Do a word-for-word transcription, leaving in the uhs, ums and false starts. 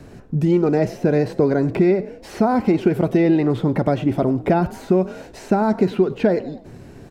di non essere sto granché, sa che i suoi fratelli non sono capaci di fare un cazzo, sa che suo... cioè